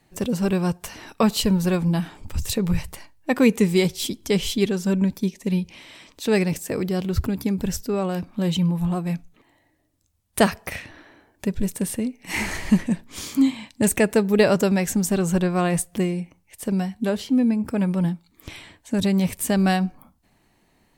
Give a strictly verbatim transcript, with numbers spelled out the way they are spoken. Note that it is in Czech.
rozhodovat, o čem zrovna potřebujete. Takový ty větší, těžší rozhodnutí, který člověk nechce udělat lusknutím prstu, ale leží mu v hlavě. Tak, tipli jste si? Dneska to bude o tom, jak jsem se rozhodovala, jestli chceme další miminko nebo ne. Samozřejmě chceme